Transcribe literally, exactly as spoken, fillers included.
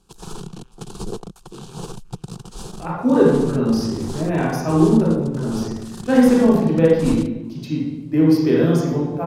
a cura do câncer, né? Essa luta com o câncer. Já recebeu um feedback que te deu esperança e vontade?